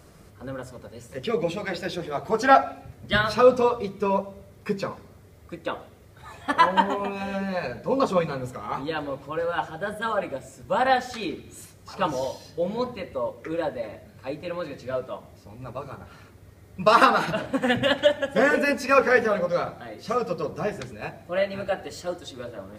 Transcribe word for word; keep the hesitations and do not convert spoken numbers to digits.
花村壮太です。今日ご紹介したい商品はこちら、じゃん、シャウトイットクッチョン。クッチョンどんな商品なんですか？いやもうこれは肌触りが素晴らしい。しかも表と裏で書いてる文字が違うと。そんなバカなバカな全然違う書いてあることが、はい、シャウトとダイスですね。これに向かってシャウトしてください。お願いします。